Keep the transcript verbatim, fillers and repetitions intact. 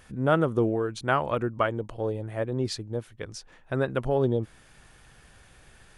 none of the words now uttered by Napoleon had any significance, and that Napoleon